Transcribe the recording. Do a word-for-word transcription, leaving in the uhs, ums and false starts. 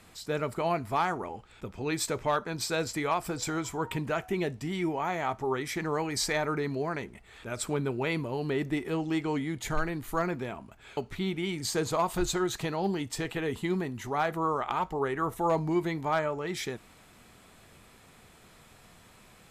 that have gone viral. The police department says the officers were conducting a D U I operation early Saturday morning. That's when the Waymo made the illegal U-turn in front of them. P D says officers can only ticket a human driver or operator for a moving violation.